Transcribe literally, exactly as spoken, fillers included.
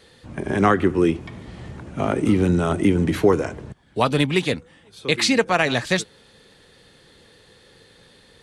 And arguably, uh, even, uh, even before that. Ο Άντονι Μπλίνκεν εξήρε παράλληλα χθες